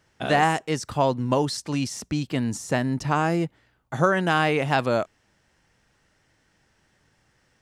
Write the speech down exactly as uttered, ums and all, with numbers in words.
That is called Mostly Speakin' Sentai. Her and I have a